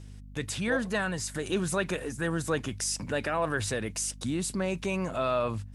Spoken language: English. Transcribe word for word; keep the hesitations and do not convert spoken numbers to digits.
The tears down his face. It was like a, there was like ex, like Oliver said, excuse making of